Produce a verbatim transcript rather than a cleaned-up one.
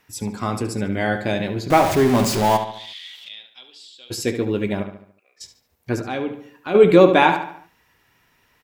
some concerts in America, and it was about three months long. And I was so sick of living out of because I would I would go back